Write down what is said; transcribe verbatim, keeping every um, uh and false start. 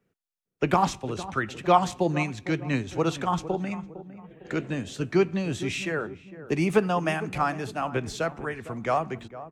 The gospel is preached. Gospel means good news. What does gospel mean? Good news. The good news is shared, that even though mankind has now been separated from God because